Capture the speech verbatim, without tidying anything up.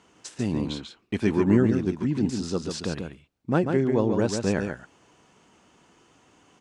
Things, if they were merely the grievances of the study, might very well rest there.